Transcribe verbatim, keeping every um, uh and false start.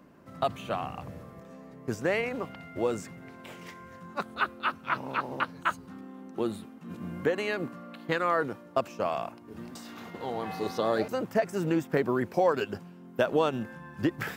Upshaw. His name was was Benjamin Kennard Upshaw. Oh, I'm so sorry. The Texas newspaper reported that one